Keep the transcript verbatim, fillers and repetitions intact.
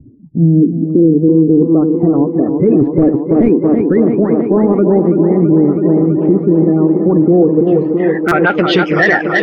About ten off that pace, but hey, three points, four out of goals again here, and chasing down forty goals, which is uh, nothing to shake your head at.